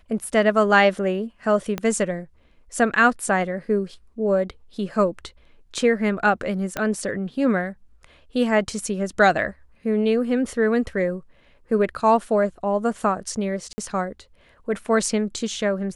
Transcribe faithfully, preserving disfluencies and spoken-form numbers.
instead of a lively, healthy visitor, some outsider who would, he hoped, cheer him up in his uncertain humor, he had to see his brother, who knew him through and through, who would call forth all the thoughts nearest his heart, would force him to show himself